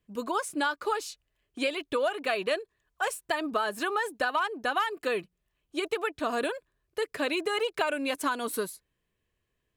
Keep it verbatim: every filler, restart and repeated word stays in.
بہٕ گوس ناخۄش ییٚلہ ٹور گایڈن أسۍ تمہ بازرٕ منٛزٕ دوان دوان کٔڈۍ ییٚتہ بہٕ ٹھٔہرن تہٕ خریدٲری کرن یژھان اوسس۔